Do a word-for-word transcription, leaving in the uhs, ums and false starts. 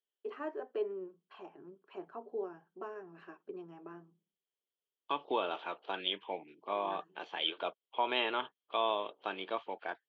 ถ้าจะเป็นแผน แผนครอบครัวบ้างอะค่ะ เป็นยังไงบ้าง? ครอบครัวเหรอครับ ตอนนี้ผมก็อาศัยอยู่กับพ่อแม่เนาะ ก็ตอนนี้ก็โฟกัส